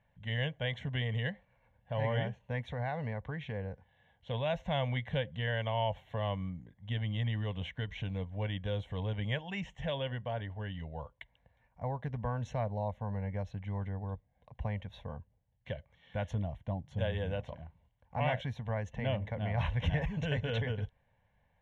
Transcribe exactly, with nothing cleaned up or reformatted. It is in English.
Garen, thanks for being here. How hey are guys. you? Thanks for having me. I appreciate it. So last time we cut Garen off from giving any real description of what he does for a living. At least tell everybody where you work. I work at the Burnside Law Firm in Augusta, Georgia. We're a plaintiff's firm. Okay. That's enough. Don't say that. Yeah, that's all. Yeah. I'm all actually right. surprised Tannen no, cut no, me off again. No.